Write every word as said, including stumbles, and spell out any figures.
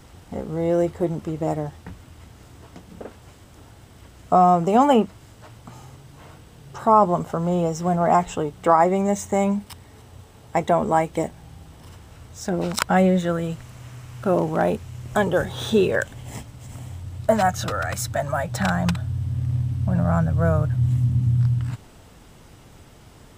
It really couldn't be better. Um, the only problem for me is when we're actually driving this thing, I don't like it. So I usually go right under here, and that's where I spend my time when we're on the road.